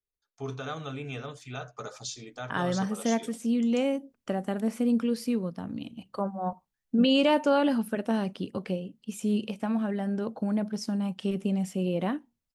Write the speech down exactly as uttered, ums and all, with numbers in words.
Portarà una línea d'enfilat para facilitar-te la Además de ser separació. accesible, tratar de ser inclusivo también. Es como, mira todas las ofertas de aquí. Ok, y si estamos hablando con una persona que tiene ceguera,